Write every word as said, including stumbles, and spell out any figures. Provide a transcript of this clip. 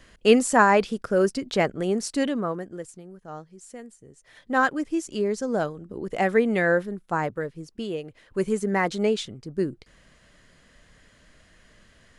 Inside, he closed it gently and stood a moment listening with all his senses, not with his ears alone, but with every nerve and fiber of his being, with his imagination to boot.